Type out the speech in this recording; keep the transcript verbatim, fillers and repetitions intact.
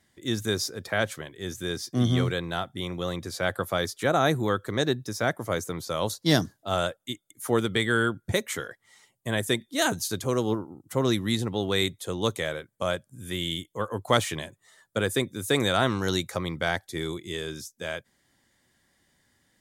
is this attachment? Is this mm-hmm. Yoda not being willing to sacrifice Jedi who are committed to sacrifice themselves yeah. uh, for the bigger picture? And I think, yeah, it's a total, totally reasonable way to look at it, but the or, or question it. But I think the thing that I'm really coming back to is that